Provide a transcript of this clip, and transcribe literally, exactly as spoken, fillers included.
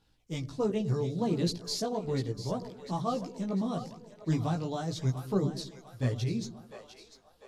including her latest celebrated book, A Hug in a Mug, revitalized with fruits, veggies,